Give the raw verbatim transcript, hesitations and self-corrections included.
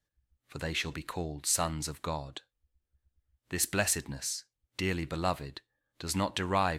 for they shall be called sons of God. This blessedness, dearly beloved, does not derive